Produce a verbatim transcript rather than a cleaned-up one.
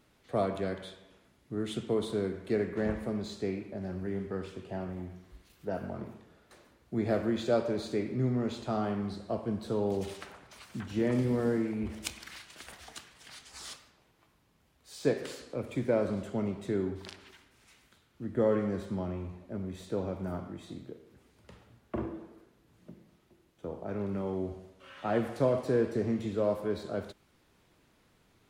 project, we were supposed to get a grant from the state and then reimburse the county that money. We have reached out to the state numerous times up until January sixth of two thousand twenty-two regarding this money, and we still have not received it. So I don't know. I've talked to, to Hinchy's office. I've